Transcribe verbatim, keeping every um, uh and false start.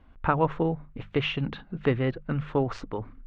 powerful, efficient, vivid, and forcible.